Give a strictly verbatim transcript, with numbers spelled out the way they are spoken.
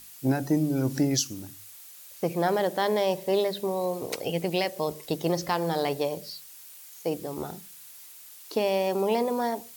να την υλοποιήσουμε. Συχνά με ρωτάνε οι φίλες μου, γιατί βλέπω ότι και εκείνες κάνουν αλλαγές σύντομα. Και μου λένε, μα